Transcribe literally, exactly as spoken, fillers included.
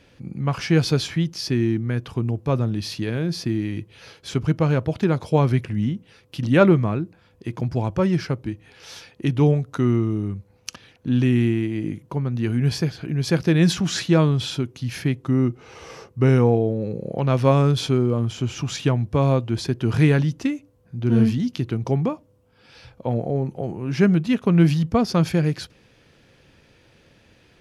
Marcher à sa suite, c'est mettre nos pas dans les siens, c'est se préparer à porter la croix avec lui, qu'il y a le mal et qu'on ne pourra pas y échapper. Et donc, euh, les, comment dire, une, une certaine insouciance qui fait que ben, on, on avance en ne se souciant pas de cette réalité de la mmh. vie qui est un combat. On, on, on, j'aime dire qu'on ne vit pas sans faire exprès.